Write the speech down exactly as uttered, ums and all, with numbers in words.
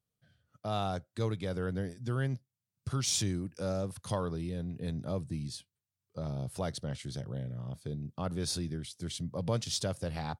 uh, go together, and they're they're in pursuit of Carly and and of these uh, flag smashers that ran off. And obviously, there's there's some, a bunch of stuff that happens.